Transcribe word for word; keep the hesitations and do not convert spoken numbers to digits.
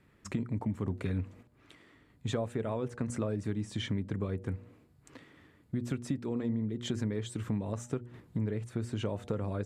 und komme von Rugel. Ich arbeite für eine Anwaltskanzlei als juristischer Mitarbeiter. Ich bin zurzeit ohne in meinem letzten Semester vom Master in Rechtswissenschaft an der H